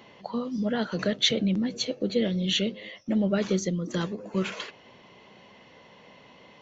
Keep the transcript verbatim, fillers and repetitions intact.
ko muri aka gace ni make ugereranyije no mu bageze mu zabukuru